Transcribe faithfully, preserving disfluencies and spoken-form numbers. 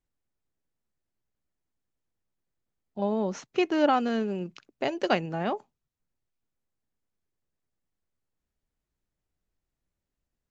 어, 스피드라는 밴드가 있나요?